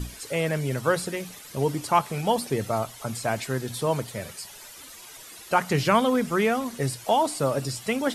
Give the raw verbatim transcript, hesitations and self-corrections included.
It's A and M University, and we'll be talking mostly about unsaturated soil mechanics. Doctor Jean-Louis Briot is also a distinguished